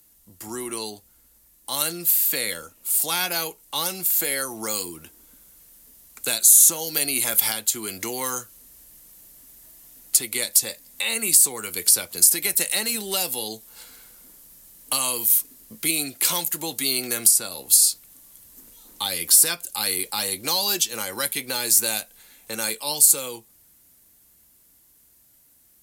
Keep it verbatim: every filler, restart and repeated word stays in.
brutal, unfair, flat out unfair road that so many have had to endure to get to any sort of acceptance, to get to any level of being comfortable being themselves. I accept, I, I acknowledge, and I recognize that, and I also